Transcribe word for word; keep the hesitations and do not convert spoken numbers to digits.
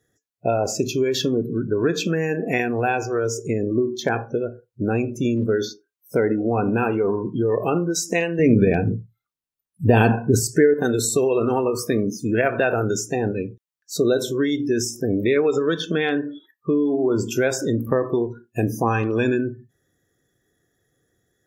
uh, situation with the rich man and Lazarus in Luke chapter nineteen, verse thirty-one. Now, you're, you're understanding then that the spirit and the soul and all those things, you have that understanding. So let's read this thing. There was a rich man who was dressed in purple and fine linen